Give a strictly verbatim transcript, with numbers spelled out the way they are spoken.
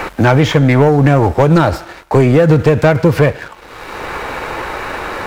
na višem nivou nego kod nas, koji jedu te tartufe